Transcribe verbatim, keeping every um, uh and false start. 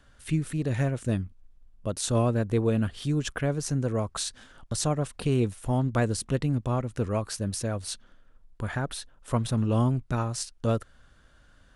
few feet ahead of them, but saw that they were in a huge crevice in the rocks, a sort of cave formed by the splitting apart of the rocks themselves, perhaps from some long past earth.